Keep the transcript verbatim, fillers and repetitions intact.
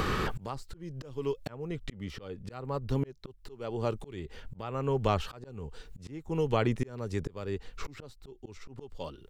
বাস্তুবিদ্যা হলো এমন একটি বিষয় যার মাধ্যমে তথ্য ব্যবহার করে বানানো বা সাজানো যে কোনো বাড়িতে আনা যেতে পারে সুস্বাস্থ্য ও শুভ ফল।